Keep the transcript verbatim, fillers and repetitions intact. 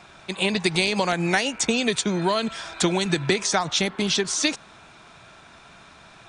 And ended the game on a nineteen to two run to win the Big South Championship. Six